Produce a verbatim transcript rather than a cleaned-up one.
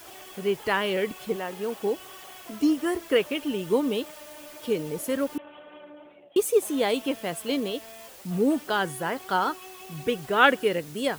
Retired खिलाड़ियों को दीगर क्रिकेट लीगों में खेलने से रोकने बी सी सी आई के फैसले ने मुंह का जायका बिगाड़ के रख दिया।